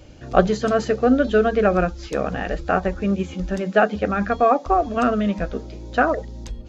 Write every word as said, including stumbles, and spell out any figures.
Oggi sono al secondo giorno di lavorazione, restate quindi sintonizzati che manca poco. Buona domenica a tutti, ciao!